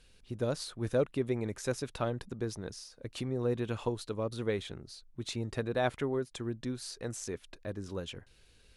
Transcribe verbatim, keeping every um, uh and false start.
He thus, without giving an excessive time to the business, accumulated a host of observations, which he intended afterwards to reduce and sift at his leisure.